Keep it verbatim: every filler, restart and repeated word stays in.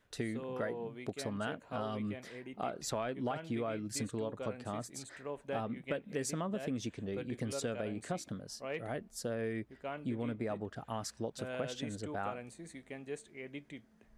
two so great books on that. Um, uh, so I, like you, I listen to a lot of podcasts, um, but there's some other things you can do. You can survey currency, your customers, right? right? So you, you want to be able to ask lots of uh, questions about you can just edit it.